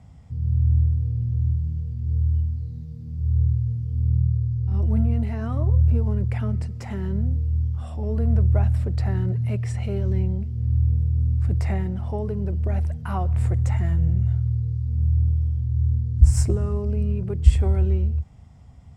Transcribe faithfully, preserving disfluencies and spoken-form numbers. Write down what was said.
Uh, when you inhale, you want to count to ten, holding the breath for ten, exhaling for ten, holding the breath out for ten. Slowly but surely.